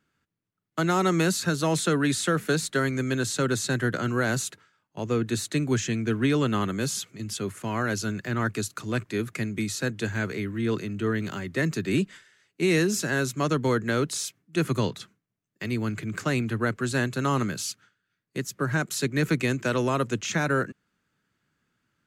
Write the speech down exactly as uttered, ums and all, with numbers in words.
Anonymous has also resurfaced during the Minnesota-centered unrest, although distinguishing the real Anonymous, insofar as an anarchist collective can be said to have a real enduring identity, is, as Motherboard notes, difficult. Anyone can claim to represent Anonymous. It's perhaps significant that a lot of the chatter